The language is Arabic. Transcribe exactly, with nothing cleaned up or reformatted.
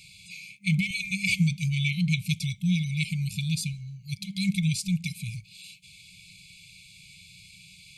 بما ان احمد هو لعبها لفتره طويله وراح مخلصها اتوقع يمكن يستمتع فيها.